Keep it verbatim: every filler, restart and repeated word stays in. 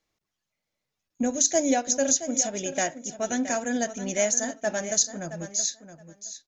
No busquen llocs de responsabilitat i poden caure en la timidesa davant desconeguts.